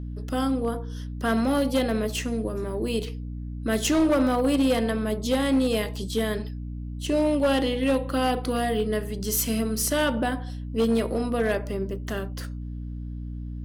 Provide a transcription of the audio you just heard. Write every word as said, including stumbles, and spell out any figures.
pangwa pamoja na machungwa mawili. Machungwa mawili yana majani ya kijani. Chungwa lililokatwa lina vijisehemu saba vyenye umbo la pembe tatu.